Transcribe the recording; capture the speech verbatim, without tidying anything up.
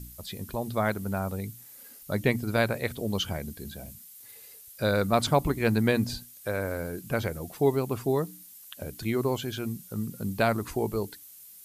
en klantwaardebenadering. Maar ik denk dat wij daar echt onderscheidend in zijn. Uh, maatschappelijk rendement, uh, daar zijn ook voorbeelden voor. Uh, Triodos is een, een, een duidelijk voorbeeld.